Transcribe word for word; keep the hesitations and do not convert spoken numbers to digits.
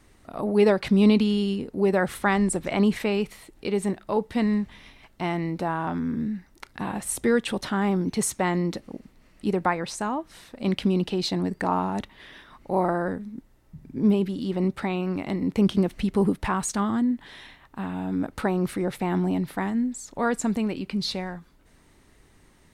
with our community, with our friends of any faith. It is an open and um, uh, spiritual time to spend either by yourself in communication with God, or maybe even praying and thinking of people who've passed on, um, praying for your family and friends, or it's something that you can share.